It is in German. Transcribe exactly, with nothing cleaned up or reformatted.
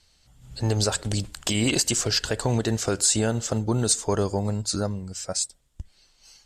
In dem Sachgebiet G ist die Vollstreckung mit den Vollziehern von Bundesforderungen zusammengefasst.